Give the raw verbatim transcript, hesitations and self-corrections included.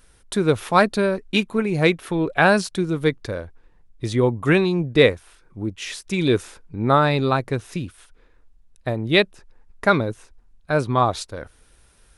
To the fighter, equally hateful as to the victor, is your grinning death, which stealeth nigh like a thief, and yet cometh as master.